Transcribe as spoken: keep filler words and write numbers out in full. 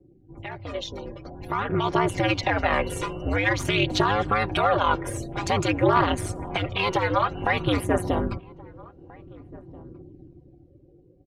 Air conditioning. Front multi-stage airbags. Rear seat child-proof door locks. Tinted glass. An anti-lock braking system.